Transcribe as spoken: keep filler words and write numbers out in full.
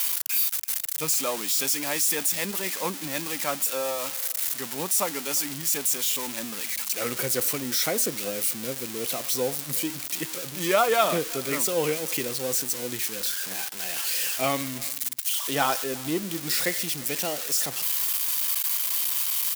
Das glaube ich. Deswegen heißt jetzt Hendrik und ein Hendrik hat äh, Geburtstag und deswegen hieß jetzt der Sturm Hendrik. Ja, aber du kannst ja voll in die Scheiße greifen, ne? Wenn Leute absaufen wegen dir. Dann, ja, ja. Dann denkst ja. du auch, ja, okay, das war es jetzt auch nicht wert. Ja, naja. Ähm, ja, äh, neben den schrecklichen Wetter-Eskapaden